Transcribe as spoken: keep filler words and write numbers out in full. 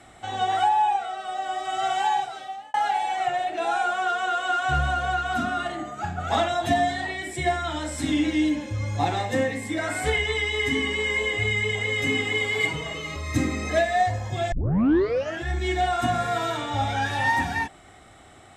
Para ver si así, para ver si así